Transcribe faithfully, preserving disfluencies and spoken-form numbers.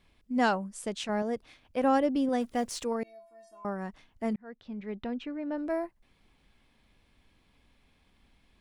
"No," said Charlotte. "It ought to be like that story of Rosaura and her kindred, don't you remember?"